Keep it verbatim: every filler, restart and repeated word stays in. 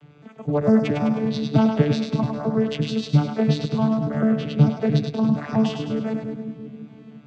What our job is is not based upon our riches, it's not based upon our marriage, it's not based upon the house we live in.